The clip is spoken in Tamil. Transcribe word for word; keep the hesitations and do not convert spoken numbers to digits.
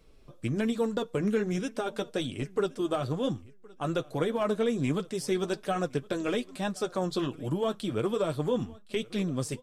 பின்னணி கொண்ட பெண்கள் மீது தாக்கத்தை ஏற்படுத்துவதாகவும் அந்த குறைபாடுகளை நிவர்த்தி செய்வதற்கான திட்டங்களை கேன்சர் கவுன்சில் உருவாக்கி வருவதாகவும் கெய்ட்லின் வசிக்